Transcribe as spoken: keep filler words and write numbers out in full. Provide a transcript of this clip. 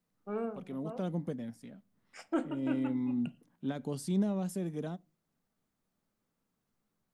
Mm, porque me gusta ujú. la competencia. Em, la cocina va a ser grande